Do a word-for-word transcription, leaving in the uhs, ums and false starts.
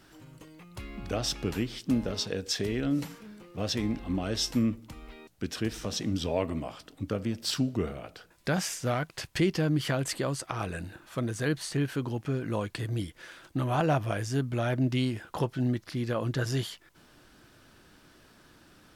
Das Berichten, das Erzählen, was ihn am meisten betrifft, was ihm Sorge macht. Und da wird zugehört. Das sagt Peter Michalski aus Aalen von der Selbsthilfegruppe Leukämie. Normalerweise bleiben die Gruppenmitglieder unter sich.